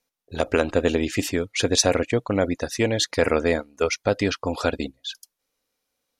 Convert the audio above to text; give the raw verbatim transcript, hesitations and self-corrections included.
La planta del edificio se desarrolló con habitaciones que rodean dos patios con jardines.